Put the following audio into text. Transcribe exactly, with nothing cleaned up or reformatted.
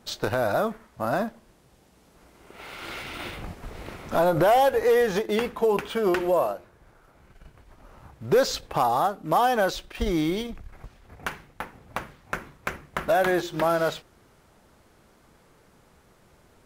to have, right? And that is equal to what? This part minus P, that is minus